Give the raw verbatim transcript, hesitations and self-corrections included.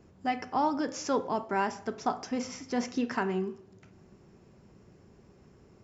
Like all good soap operas, the plot twists just keep coming.